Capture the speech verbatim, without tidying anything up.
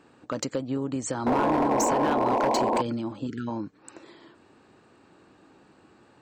katika juhudi za amani na usalama katika eneo hilo.